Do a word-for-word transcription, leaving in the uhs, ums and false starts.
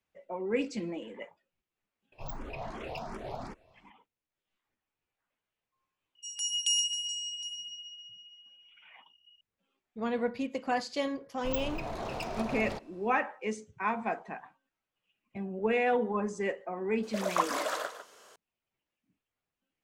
originated. You want to repeat the question, Tong-Ying? Okay, what is Avatar and where was it originated?